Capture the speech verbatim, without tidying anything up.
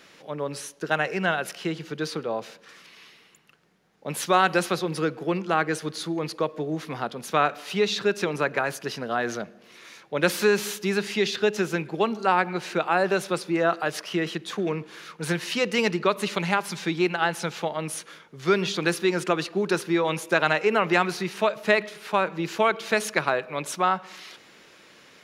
und uns daran erinnern als Kirche für Düsseldorf. Und zwar das, was unsere Grundlage ist, wozu uns Gott berufen hat. Und zwar vier Schritte unserer geistlichen Reise. Und das ist, diese vier Schritte sind Grundlagen für all das, was wir als Kirche tun. Und es sind vier Dinge, die Gott sich von Herzen für jeden Einzelnen von uns wünscht. Und deswegen ist es, glaube ich, gut, dass wir uns daran erinnern. Und wir haben es wie folgt festgehalten. Und zwar